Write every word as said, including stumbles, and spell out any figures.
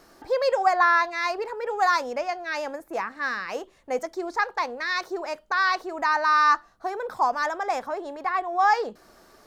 พี่ไม่ดูเวลาไงพี่ทำไม่ดูเวลาอย่างนี้ได้ยังไงอะมันเสียหายไหนจะคิวช่างแต่งหน้าคิวเอ็กต้าคิวดาราเฮ้ยมันขอมาแล้วมาเลทเขาอย่างนี้ไม่ได้นะเว้ย